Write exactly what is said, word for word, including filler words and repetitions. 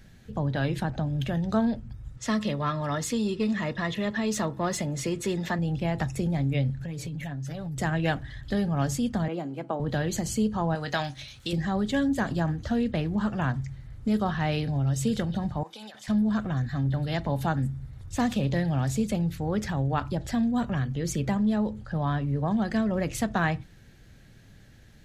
部隊發動進攻。沙奇話俄羅斯已經係派出一批受過城市戰訓練嘅特戰人員，佢哋擅長使用炸藥，對俄羅斯代理人嘅部隊實施破壞活動，然後將責任推俾烏克蘭。呢個係俄羅斯總統普京入侵烏克蘭行動嘅一部分。沙奇對俄羅斯政府籌劃入侵烏克蘭表示擔憂，佢話如果外交努力失敗，